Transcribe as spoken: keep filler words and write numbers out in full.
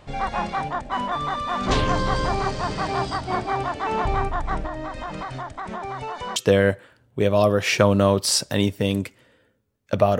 There we have all of our show notes, anything about